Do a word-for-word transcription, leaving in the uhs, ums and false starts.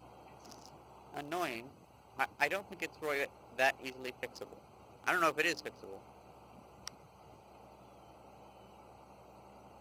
annoying. I, I don't think it's really that easily fixable. I don't know if it is fixable.